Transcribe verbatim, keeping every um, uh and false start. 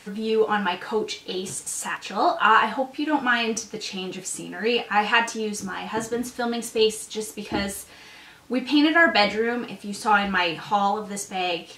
review on my Coach Ace satchel. Uh, I hope you don't mind the change of scenery. I had to use my husband's filming space just because we painted our bedroom. If you saw in my haul of this bag,